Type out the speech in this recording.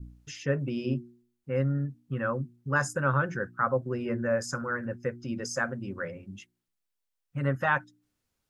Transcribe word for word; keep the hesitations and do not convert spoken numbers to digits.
should be in, you know, less than one hundred, probably in the somewhere in the fifty to seventy range. And in fact,